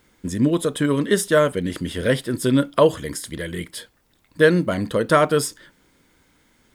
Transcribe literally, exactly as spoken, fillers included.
Wenn Sie Mozart hören, ist ja, wenn ich mich recht entsinne, auch längst widerlegt. Denn beim Teutates